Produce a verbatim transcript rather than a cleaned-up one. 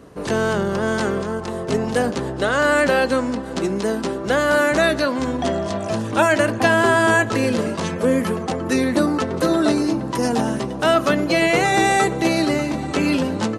இந்த நாடகம் இந்த நாடகம் அடற்காட்டிலே விழுந்திடும் துளிகளாய் அவன்